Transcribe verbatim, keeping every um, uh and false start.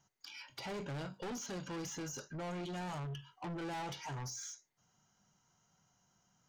Tabor also voices Lori Loud on "The Loud House".